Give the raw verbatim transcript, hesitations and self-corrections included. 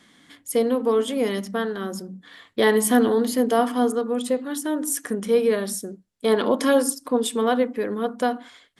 Senin o borcu yönetmen lazım. Yani sen onun için daha fazla borç yaparsan sıkıntıya girersin. Yani o tarz konuşmalar yapıyorum. Hatta